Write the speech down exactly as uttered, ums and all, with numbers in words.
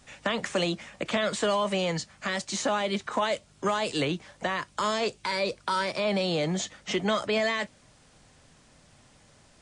Thankfully, the Council of Ians has decided quite rightly that I A I N Ians should not be allowed